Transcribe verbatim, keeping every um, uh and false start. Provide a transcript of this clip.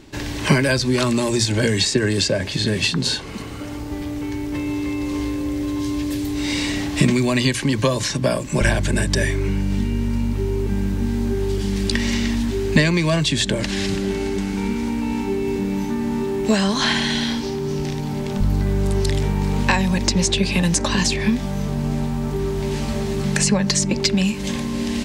All right, as we all know, these are very serious accusations. And we want to hear from you both about what happened that day. Naomi, why don't you start? Well, I went to Mister Cannon's classroom because he wanted to speak to me.